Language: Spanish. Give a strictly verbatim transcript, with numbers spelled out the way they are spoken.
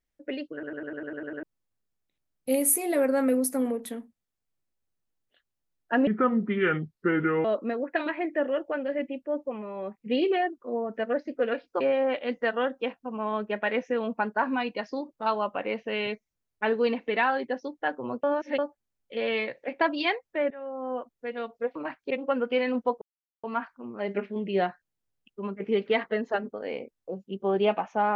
película. Eh, sí, la verdad me gustan mucho. A mí también, pero me gusta más el terror cuando es de tipo como thriller o terror psicológico que el terror que es como que aparece un fantasma y te asusta o aparece algo inesperado y te asusta, como todo eso eh, está bien, pero, pero, pero más que cuando tienen un poco más como de profundidad, como que te quedas pensando de, de si podría pasar